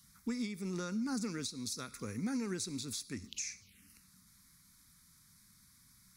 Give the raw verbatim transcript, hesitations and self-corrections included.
We even learn mannerisms that way, mannerisms of speech.